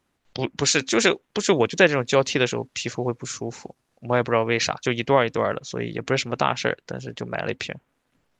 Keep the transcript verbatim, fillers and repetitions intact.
不不是，就是不是，我就在这种交替的时候皮肤会不舒服，我也不知道为啥，就一段儿一段儿的，所以也不是什么大事儿，但是就买了一瓶。